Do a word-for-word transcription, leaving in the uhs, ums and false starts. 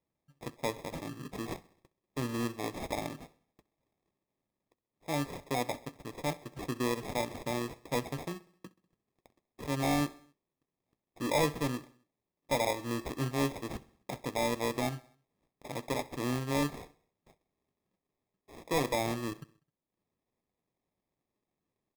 because of him and the evil stand. Trying to throw back to contested to the other side stands processing. Remains the item that I would need to invoice is back available again. So I go back to invoice, scroll down,